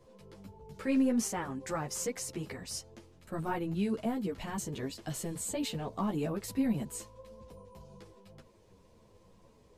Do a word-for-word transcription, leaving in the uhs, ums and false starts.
Premium sound drives six speakers, providing you and your passengers a sensational audio experience.